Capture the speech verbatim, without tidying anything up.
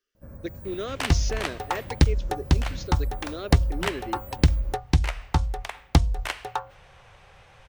The Knabe Senate advocates for the interest of the Knabe community